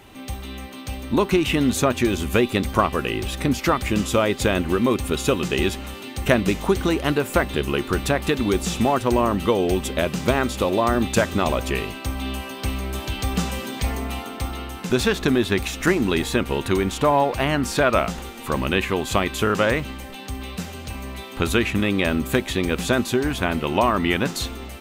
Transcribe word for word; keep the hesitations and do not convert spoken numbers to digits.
Locations such as vacant properties, construction sites, and remote facilities can be quickly and effectively protected with Smart Alarm Gold's advanced alarm technology. The system is extremely simple to install and set up, from initial site survey, positioning and fixing of sensors and alarm units,